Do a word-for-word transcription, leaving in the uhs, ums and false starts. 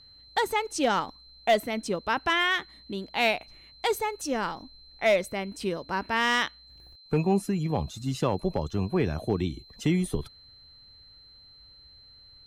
二三九二三九八八零二二三九二三九八八。本公司以往之绩效不保证未来获利，且与所